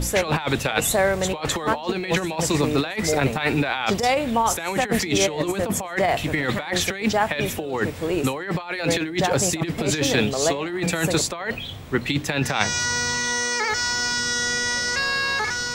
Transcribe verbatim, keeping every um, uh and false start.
Central habitat. Squats work all the major muscles of the legs and tighten the abs. Stand with your feet shoulder width apart, keeping your back straight, head forward. Lower your body until you reach a seated position. Slowly return to start. Repeat ten times.